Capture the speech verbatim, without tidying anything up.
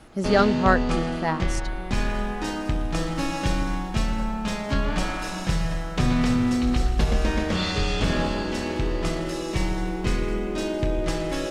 His young heart beat fast.